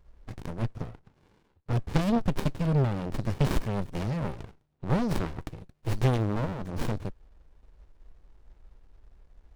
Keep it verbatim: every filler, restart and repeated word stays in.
correctly. But paying particular mind to the history of the area, Wells market is doing more than simply